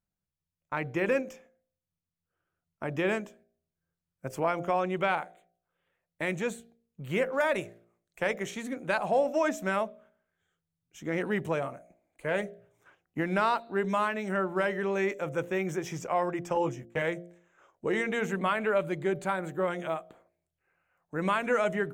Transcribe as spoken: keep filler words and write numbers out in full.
I didn't. I didn't. That's why I'm calling you back. And just get ready, okay? Because she's gonna, that whole voicemail, she's going to hit replay on it, okay? You're not reminding her regularly of the things that she's already told you, okay? What you're going to do is remind her of the good times growing up. Remind her of your